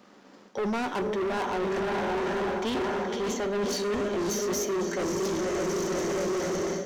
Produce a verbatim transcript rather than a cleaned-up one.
Omar Abdullah Al-Khatib, Kesavan Sun, and Cecil Kennedy.